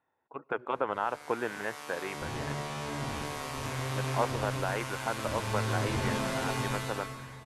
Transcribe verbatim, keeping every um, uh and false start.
كرة القدم أنا أعرف كل الناس تقريبًا يعني، من أصغر لعيب لحد أكبر لعيب، يعني أنا عندي مثلًا